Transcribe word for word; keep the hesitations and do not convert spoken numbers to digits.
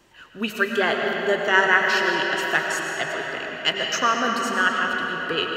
We forget that that actually affects everything, and the trauma does not have to be big.